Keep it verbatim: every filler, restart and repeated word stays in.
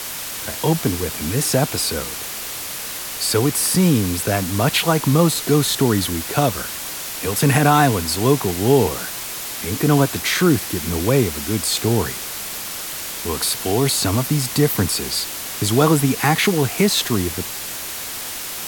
I opened with in this episode. So it seems that much like most ghost stories we cover, Hilton Head Island's local lore ain't gonna let the truth get in the way of a good story. We'll explore some of these differences, as well as the actual history of the